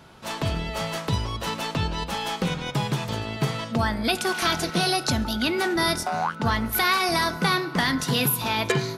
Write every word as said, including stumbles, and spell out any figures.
One little caterpillar jumping in the mud. One fell off and bumped his head.